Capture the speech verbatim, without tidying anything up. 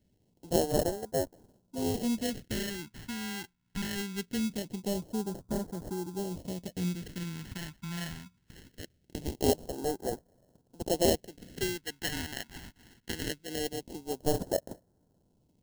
But in this case, I would think that to go through this process, you would really start to understand yourself now. Absolutely. Because I could see the damage, and I've been able to reverse it.